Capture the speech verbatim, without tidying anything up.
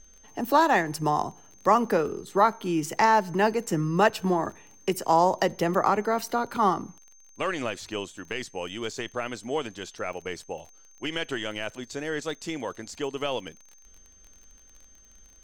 And Flatiron's Mall, Broncos, Rockies, Avs, Nuggets, and much more. It's all at denver autographs dot com. Learning life skills through baseball, U S A Prime is more than just travel baseball. We mentor young athletes in areas like teamwork and skill development.